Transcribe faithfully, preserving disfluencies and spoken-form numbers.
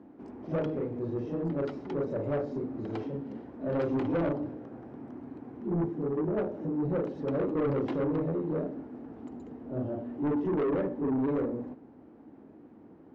Jumping position, that's, that's a half seat position. And as you jump, you forward up from the hips, right? Go ahead, show me how you jump. Uh-huh. You're to the left in the air.